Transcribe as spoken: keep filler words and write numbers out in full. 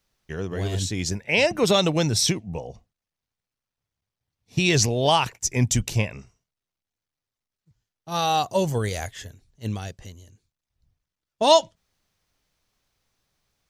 the regular win. season, and goes on to win the Super Bowl, he is locked into Canton. Uh, overreaction, in my opinion. Oh,